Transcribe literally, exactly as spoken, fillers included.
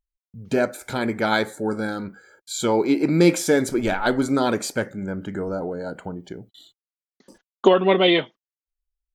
depth kind of guy for them. So it, it makes sense. But yeah, I was not expecting them to go that way at twenty-two. Gordon, what about you?